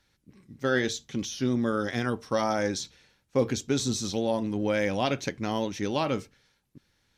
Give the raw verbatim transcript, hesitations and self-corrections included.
various consumer, enterprise-focused businesses along the way, a lot of technology, a lot of